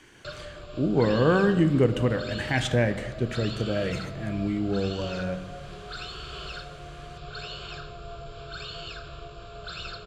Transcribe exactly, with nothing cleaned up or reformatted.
Or you can go to Twitter and hashtag Detroit Today, and we will... Uh,